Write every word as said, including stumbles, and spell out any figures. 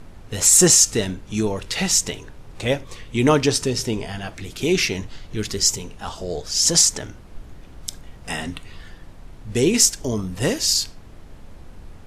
the system you're testing. Okay, you're not just testing an application, you're testing a whole system. And based on this,